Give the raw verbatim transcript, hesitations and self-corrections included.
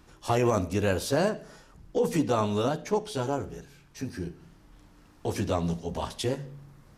hayvan girerse o fidanlığa çok zarar verir. Çünkü o fidanlık, o bahçe